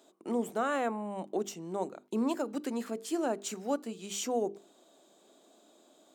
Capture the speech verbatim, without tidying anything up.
ну, знаем очень много. И мне как будто не хватило чего-то еще.